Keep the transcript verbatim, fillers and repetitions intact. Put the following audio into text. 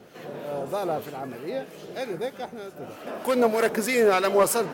ضالة في العملية، لذلك احنا كنا مركزين على مواصلة